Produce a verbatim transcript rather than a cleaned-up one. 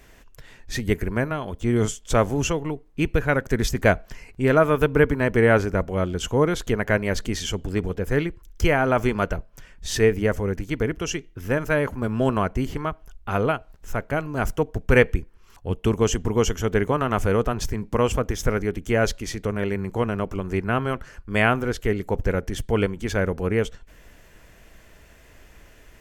Συγκεκριμένα, ο κύριος Τσαβούσογλου είπε χαρακτηριστικά: «Η Ελλάδα δεν πρέπει να επηρεάζεται από άλλες χώρες και να κάνει ασκήσεις οπουδήποτε θέλει και άλλα βήματα. Σε διαφορετική περίπτωση δεν θα έχουμε μόνο ατύχημα, αλλά θα κάνουμε αυτό που πρέπει». Ο Τούρκος Υπουργός Εξωτερικών αναφερόταν στην πρόσφατη στρατιωτική άσκηση των ελληνικών ενόπλων δυνάμεων με άνδρες και ελικόπτερα της πολεμικής αεροπορίας